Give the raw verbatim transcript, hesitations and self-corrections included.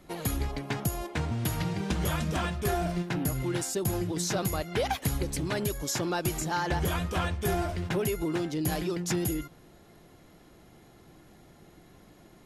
nakulese bongo sambadde tetumanyi kusoma bitaala oli bulungi nayo tere